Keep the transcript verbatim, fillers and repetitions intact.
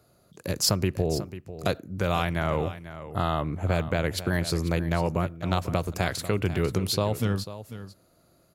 some people, some people uh, that I know, I know um, have had bad experiences, and they know about, enough about the tax code to do it themselves.